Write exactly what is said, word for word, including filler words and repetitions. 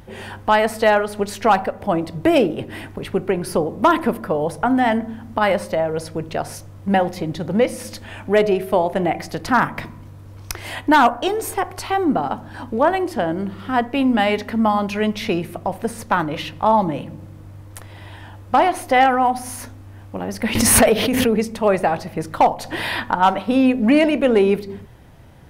Ballesteros would strike at point B, which would bring salt back, of course, and then Ballesteros would just melt into the mist, ready for the next attack. Now, in September, Wellington had been made Commander-in-Chief of the Spanish army. Ballesteros, well, I was going to say he threw his toys out of his cot. Um, he really believed